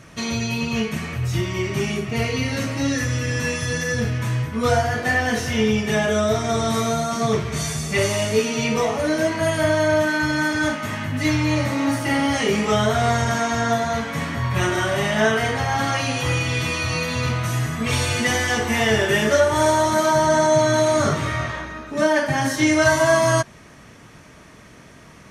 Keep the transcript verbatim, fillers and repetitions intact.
散ってゆく私だろう平凡な人生は叶えられない身だけれど私は